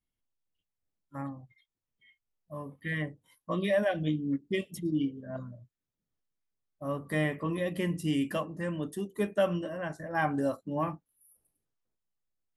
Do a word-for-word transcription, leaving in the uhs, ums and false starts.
À, ok, có nghĩa là mình kiên trì. À, ok, có nghĩa kiên trì cộng thêm một chút quyết tâm nữa là sẽ làm được đúng không?